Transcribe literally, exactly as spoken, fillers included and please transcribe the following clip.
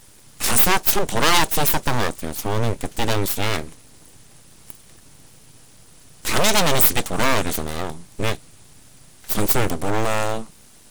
가사 참 보라같이 했었던 것 같아요. 저는 그때 당시에 당일에 나는 집에 돌아와 이러잖아요. 근데 전철도 몰라,